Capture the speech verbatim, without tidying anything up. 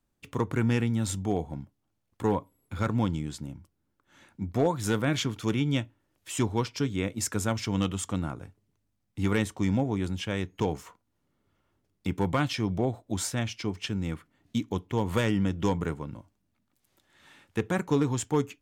про примирення з Богом, про гармонію з Ним. Бог завершив творіння всього, що є, і сказав, що воно досконале. Єврейською мовою означає «тов». І побачив Бог усе, що вчинив, і ото вельми добре воно. Тепер, коли Господь